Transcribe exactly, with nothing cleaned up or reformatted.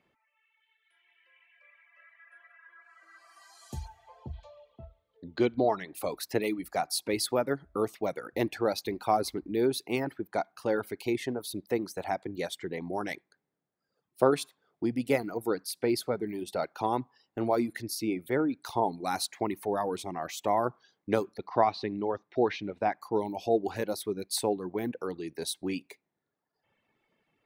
Good morning, folks. Today we've got space weather, earth weather, interesting cosmic news, and we've got clarification of some things that happened yesterday morning. First, we began over at space weather news dot com, and while you can see a very calm last twenty-four hours on our star, note the crossing north portion of that coronal hole will hit us with its solar wind early this week.